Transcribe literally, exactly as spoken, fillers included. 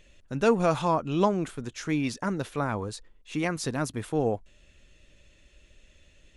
And though her heart longed for the trees and the flowers, she answered as before,